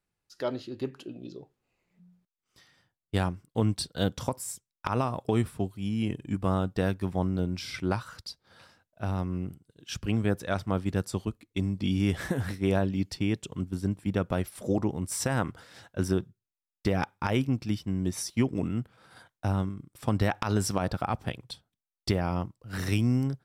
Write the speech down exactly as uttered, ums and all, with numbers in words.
es gar nicht gibt, irgendwie so. Ja, und äh, trotz aller Euphorie über der gewonnenen Schlacht ähm, springen wir jetzt erstmal wieder zurück in die Realität und wir sind wieder bei Frodo und Sam, also der eigentlichen Mission, ähm, von der alles weitere abhängt. Der Ring